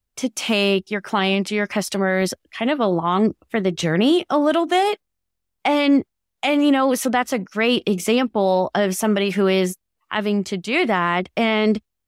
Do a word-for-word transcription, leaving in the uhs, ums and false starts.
to take your clients or your customers kind of along for the journey a little bit. And, and, you know, so that's a great example of somebody who is having to do that. And